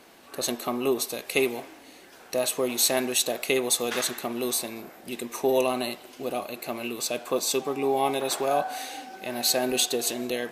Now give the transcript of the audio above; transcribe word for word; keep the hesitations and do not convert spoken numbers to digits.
doesn't come loose, that cable. That's where you sandwich that cable so it doesn't come loose, and you can pull on it without it coming loose. I put super glue on it as well, and I sandwiched this in there